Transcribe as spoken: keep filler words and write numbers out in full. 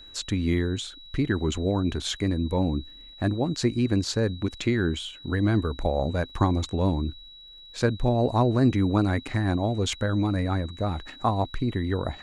To years, Peter was worn to skin and bone, and once he even said with tears, "Remember, Paul, that promised loan." Said Paul, "I'll lend you when I can all the spare money I have got." Ah, Peter, you're a